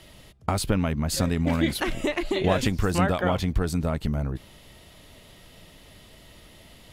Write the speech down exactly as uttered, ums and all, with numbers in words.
I spend my, my Sunday mornings yes, watching prison do watching prison documentaries.